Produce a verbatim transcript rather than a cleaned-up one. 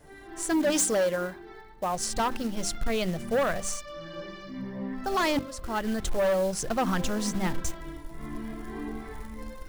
Some days later, while stalking his prey in the forest, the lion was caught in the toils of a hunter's net.